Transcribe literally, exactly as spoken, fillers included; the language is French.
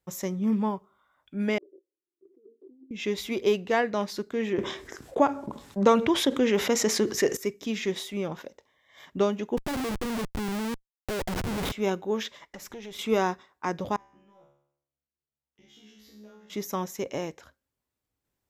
enseignement, mais je suis égale dans ce que je... Quoi? Dans tout ce que je fais, c'est ce, c'est, c'est qui je suis en fait. Donc du coup, pas besoin de définir, euh, est-ce que je suis à gauche, est-ce que je suis à, à droite. Je suis juste là où je suis censée être.